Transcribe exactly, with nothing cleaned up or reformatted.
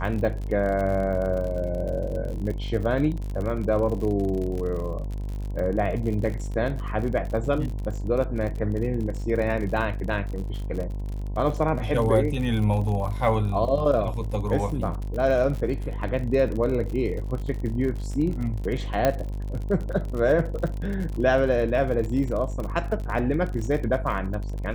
عندك متشيفاني تمام، ده برضو لاعب من داغستان، حبيب اعتزل بس دولت مكملين المسيره يعني، دعك دعك مفيش كلام. فانا بصراحه بحب ايه شوقتني الموضوع، حاول اه اخد تجربه فيه. اسمع، لا لا انت ليك في الحاجات ديت، بقول لك ايه، خش اكتب يو اف سي مم. وعيش حياتك. فاهم؟ لعبه لعبه لذيذه اصلا، حتى تعلمك ازاي تدافع عن نفسك يعني.